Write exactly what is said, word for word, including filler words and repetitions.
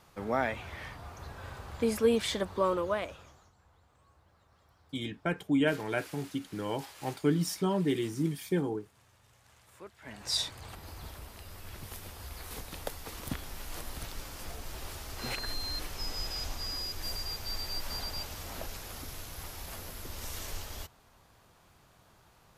Why? These leaves should have blown away. Il patrouilla dans l'Atlantique Nord, entre l'Islande et les îles Féroé. Footprints.